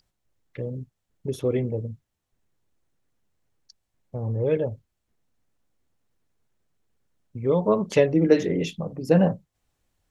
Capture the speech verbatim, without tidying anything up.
Ben bir sorayım dedim. Yani öyle. Yok oğlum kendi bileceği iş mi? Bize ne?